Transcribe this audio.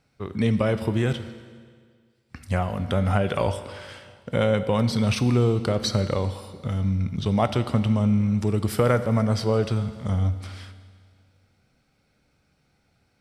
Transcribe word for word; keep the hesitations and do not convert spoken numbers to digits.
nebenbei probiert. Ja, und dann halt auch äh, bei uns in der Schule gab es halt auch ähm, so Mathe, konnte man, wurde gefördert, wenn man das wollte. Äh,